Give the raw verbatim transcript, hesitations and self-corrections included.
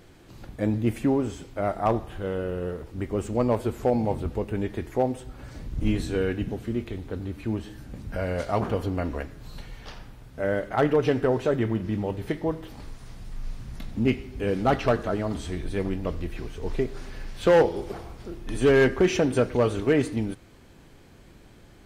and diffuse uh, out, uh, because one of the forms of the protonated forms is uh, lipophilic and can diffuse uh, out of the membrane. Uh, hydrogen peroxide, it will be more difficult. Ni uh, nitrite ions, they will not diffuse, okay? So the question that was raised in